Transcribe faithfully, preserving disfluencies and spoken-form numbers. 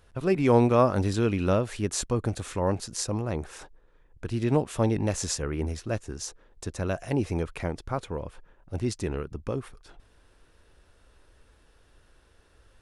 Of Lady Ongar and his early love he had spoken to Florence at some length, but he did not find it necessary in his letters to tell her anything of Count Pateroff and his dinner at the Beaufort.